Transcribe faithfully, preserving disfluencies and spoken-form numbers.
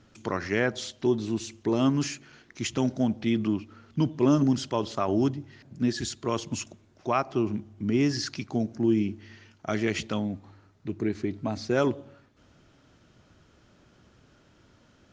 projetos, todos os planos que estão contidos no Plano Municipal de Saúde. Nesses próximos quatro meses que conclui a gestão do prefeito Marcelo,